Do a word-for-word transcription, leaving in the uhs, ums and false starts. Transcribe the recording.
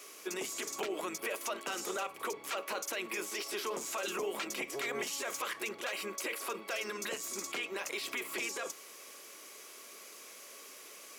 Bin nicht geboren, wer von anderen abkupfert, hat sein Gesicht schon verloren. Kicke mich einfach den gleichen Text von deinem letzten Gegner. Ich spiel Feder.